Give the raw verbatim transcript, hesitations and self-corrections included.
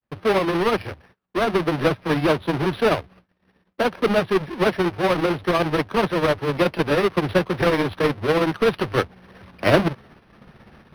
reform in Russia, rather than just for Yeltsin himself. That's the message Russian Foreign Minister Andrei Kozyrev will get today from Secretary of State Warren Christopher. And